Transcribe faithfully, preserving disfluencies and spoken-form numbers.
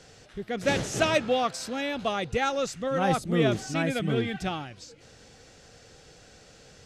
Here comes that sidewalk slam by Dallas Murdoch. Nice we have seen nice it a million move. times.